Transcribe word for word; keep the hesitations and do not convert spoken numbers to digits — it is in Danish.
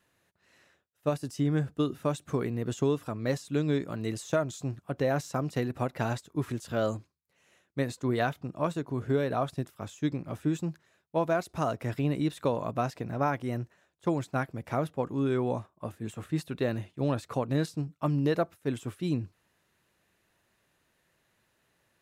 Første time bød først på en episode fra Mads Lyngø og Niels Sørensen og deres samtale-podcast Ufiltreret. Mens du i aften også kunne høre et afsnit fra Psyken og Fysen, hvor værtsparret Karina Ibsgaard og Basken Avagian tog en snak med kampsportudøver og filosofistuderende Jonas Kort Nielsen om netop filosofien.